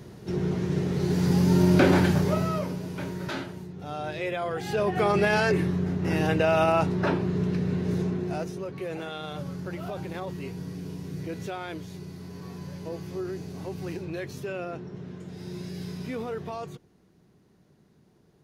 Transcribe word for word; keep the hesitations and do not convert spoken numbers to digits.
Uh, eight hour soak on that, and uh, that's looking uh, pretty fucking healthy. Good times. Hopefully, hopefully the next uh, few hundred pods.